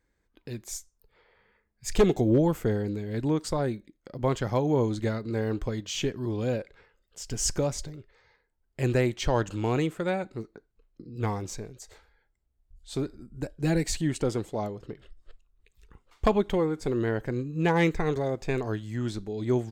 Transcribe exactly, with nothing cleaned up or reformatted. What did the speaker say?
it's it's chemical warfare in there. It looks like a bunch of hobos got in there and played shit roulette. It's disgusting. And they charge money for that? Nonsense. So th- that excuse doesn't fly with me. Public toilets in America, nine times out of ten, are usable. You'll